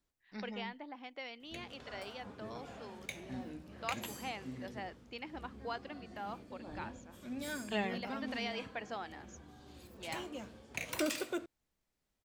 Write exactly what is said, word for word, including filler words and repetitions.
Porque Ujú. antes la gente venía y traía todos sus, toda su gente, o sea, tienes nomás cuatro invitados por casa. Claro. Y la gente traía diez personas, ¿ya?